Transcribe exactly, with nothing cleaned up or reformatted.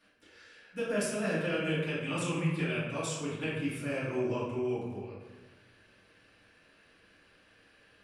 De persze lehet elmélkedni azon, mit jelent az, hogy neki felróható okból.